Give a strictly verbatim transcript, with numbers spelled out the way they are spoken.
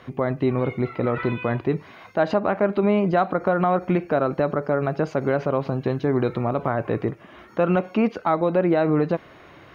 तीन point तीनवर click केल्यावर तीन पॉईंट तीन. तर अशा प्रकारे तुम्ही ज्या प्रकरणावर क्लिक कराल त्या प्रकरणाच्या सगळ्या सराव संचांचे व्हिडिओ तुम्हाला पाहता येतील. तर नक्कीच अगोदर या व्हिडिओच्या